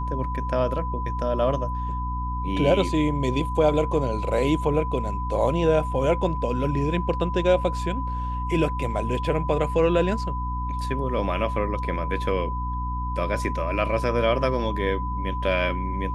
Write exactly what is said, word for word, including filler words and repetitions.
porque estaba atrás, porque estaba la horda. Y... Claro, sí, Medivh fue a hablar con el rey, fue a hablar con Antónida, fue a hablar con todos los líderes importantes de cada facción, y los que más lo echaron para atrás fueron la alianza. Sí, pues los humanos fueron los que más. De hecho, todo, casi todas las razas de la horda, como que mientras, mientras